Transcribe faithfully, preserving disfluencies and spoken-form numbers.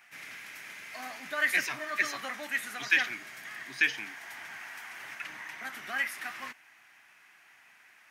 А, ударих се по кроната на дървото и се завъртях. Усещам го. Усещам го. Брат, ударих с капан.